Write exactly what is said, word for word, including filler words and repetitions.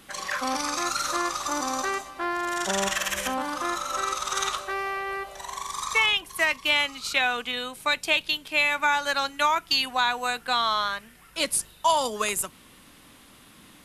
Thanks again, Shodu, for taking care of our little Norky while we're gone. It's always a